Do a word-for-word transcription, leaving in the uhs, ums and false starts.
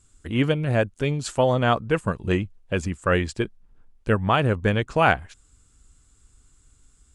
Even had things fallen out differently, as he phrased it, there might have been a clash.